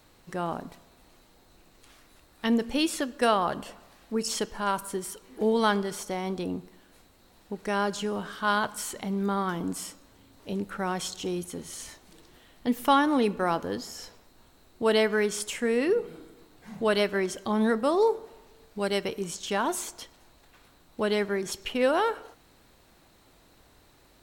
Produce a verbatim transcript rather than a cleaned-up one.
God. And the peace of God, which surpasses all understanding, will guard your hearts and minds in Christ Jesus. And finally, brothers, whatever is true, whatever is honourable, whatever is just, whatever is pure,